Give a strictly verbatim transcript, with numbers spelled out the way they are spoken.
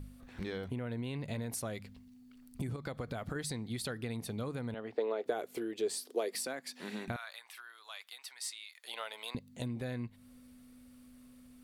Yeah. You know what I mean? And it's like, you hook up with that person, you start getting to know them and everything like that through just like sex, mm-hmm. uh, and through like intimacy, you know what I mean? And then